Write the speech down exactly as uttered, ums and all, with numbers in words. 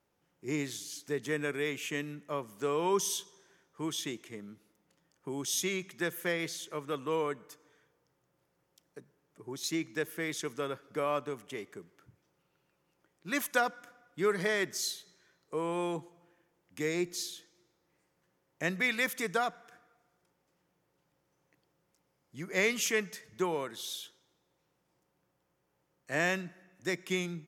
is the generation of those who seek him, who seek the face of the Lord, who seek the face of the God of Jacob. Lift up your heads, O gates, and be lifted up, you ancient doors, and the King